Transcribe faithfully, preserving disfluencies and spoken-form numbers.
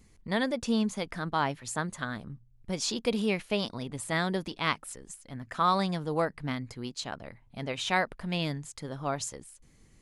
None of the teams had come by for some time, but she could hear faintly the sound of the axes and the calling of the workmen to each other and their sharp commands to the horses.